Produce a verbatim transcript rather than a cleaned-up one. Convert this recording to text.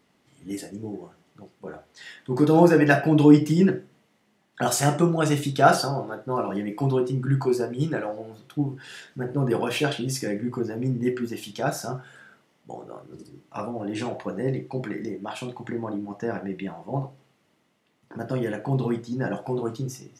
les animaux. Hein. Donc voilà. Donc autrement, vous avez de la chondroïtine. Alors c'est un peu moins efficace hein, maintenant. Alors il y avait chondroïtine, glucosamine. Alors on trouve maintenant des recherches qui disent que la glucosamine n'est plus efficace. Hein. Bon, dans, avant les gens en prenaient, les, les marchands de compléments alimentaires aimaient bien en vendre. Maintenant il y a la chondroïtine. Alors chondroïtine c'est